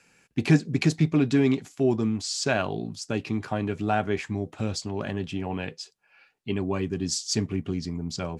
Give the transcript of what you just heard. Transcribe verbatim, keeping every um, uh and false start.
because because people are doing it for themselves, they can kind of lavish more personal energy on it in a way that is simply pleasing themselves.